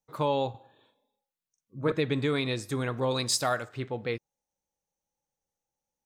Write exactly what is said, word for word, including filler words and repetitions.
typical, what they've been doing is doing a rolling start of people based